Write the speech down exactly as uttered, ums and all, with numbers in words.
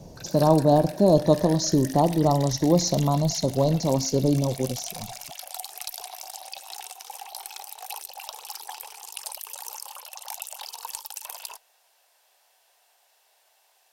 Estarà oberta a tota la ciutat durant les dues setmanes següents a la seva inauguració.